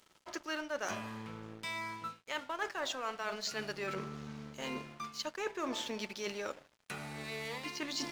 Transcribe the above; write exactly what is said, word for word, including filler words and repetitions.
yaptıklarında da. Yani bana karşı olan davranışlarında diyorum. Yani şaka yapıyormuşsun gibi geliyor. Bir türlü ciddiye